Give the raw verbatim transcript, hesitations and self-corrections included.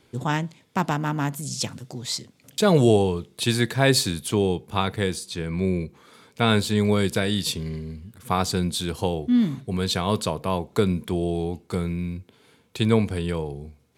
喜欢爸爸妈妈自己讲的故事。像我其实开始做 podcast 节目，当然是因为在疫情发生之后，嗯，我们想要找到更多跟听众朋友